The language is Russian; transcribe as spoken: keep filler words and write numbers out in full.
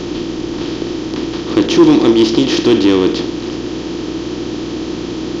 Хочу вам объяснить, что делать.